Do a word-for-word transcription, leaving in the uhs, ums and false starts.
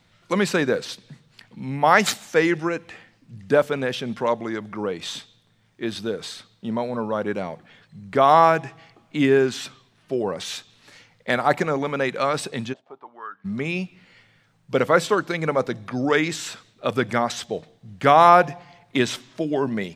Let me say this. My favorite definition probably of grace is this. You might want to write it out. God is for us. And I can eliminate us and just put the word me. But if I start thinking about the grace of the gospel, God is for me.